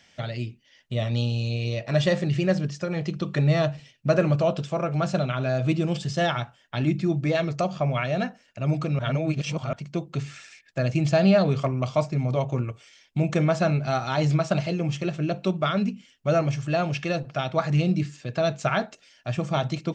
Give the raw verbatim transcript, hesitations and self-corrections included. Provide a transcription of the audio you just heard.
على ايه؟ يعني انا شايف ان في ناس بتستخدم تيك توك ان هي بدل ما تقعد تتفرج مثلا على فيديو نص ساعه على اليوتيوب بيعمل طبخه معينه، انا ممكن يعني هو يشرح على تيك توك في ثلاثين ثانيه ويلخص لي الموضوع كله. ممكن مثلا آه، عايز مثلا احل مشكله في اللابتوب عندي، بدل ما اشوف لها مشكله بتاعت واحد هندي في ثلاث ساعات اشوفها على التيك توك